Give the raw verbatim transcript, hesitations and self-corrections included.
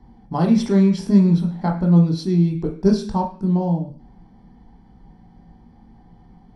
Mighty strange things happened on the sea, but this topped them all.